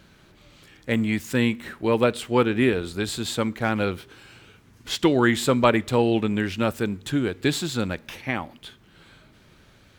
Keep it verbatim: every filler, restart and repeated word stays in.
And you think, well, that's what it is. This is some kind of story somebody told and there's nothing to it. This is an account